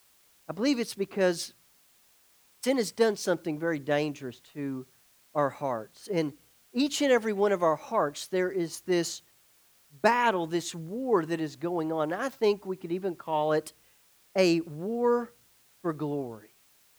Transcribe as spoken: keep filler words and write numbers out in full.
I believe it's because sin has done something very dangerous to our hearts. And each and every one of our hearts, there is this battle, this war that is going on. I think we could even call it a war for glory.